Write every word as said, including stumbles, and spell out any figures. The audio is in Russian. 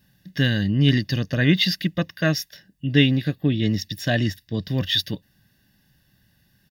Это не литературоведческий подкаст, да и никакой я не специалист по творчеству